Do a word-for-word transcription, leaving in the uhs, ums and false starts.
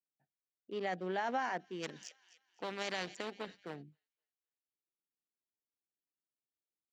i l'adulava a tirs, com era el seu costum.